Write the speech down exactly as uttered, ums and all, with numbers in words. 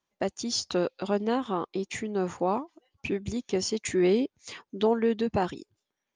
Baptiste-Renard est une voie publique située dans le de Paris.